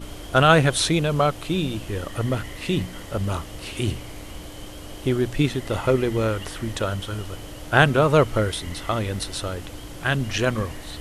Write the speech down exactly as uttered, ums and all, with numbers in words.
And I have seen a marquis here, a marquis, a marquis. He repeated the holy word three times over. And other persons high in society, and generals,